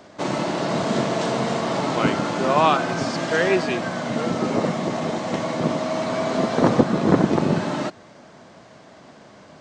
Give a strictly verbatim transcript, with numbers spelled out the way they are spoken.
Oh my god, this is crazy.